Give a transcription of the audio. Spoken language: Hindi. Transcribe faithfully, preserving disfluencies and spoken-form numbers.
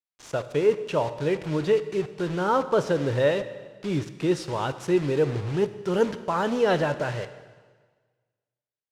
सफ़ेद चॉकलेट मुझे इतना पसंद है कि इसके स्वाद से मेरे मुंह में तुरंत पानी आ जाता है।